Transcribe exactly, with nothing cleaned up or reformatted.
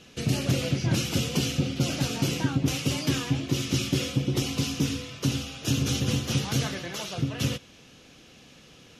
que tenemos al frente.